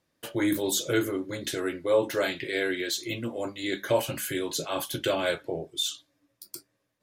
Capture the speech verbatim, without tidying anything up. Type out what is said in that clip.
Weevils overwinter in well-drained areas in or near cotton fields after diapause.